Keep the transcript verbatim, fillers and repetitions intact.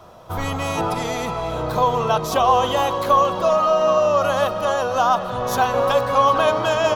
Finiti con la gioia e col dolore della gente come me.